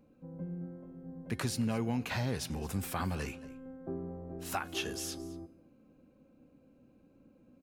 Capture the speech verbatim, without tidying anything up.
Because no one cares more than family. Thatcher's.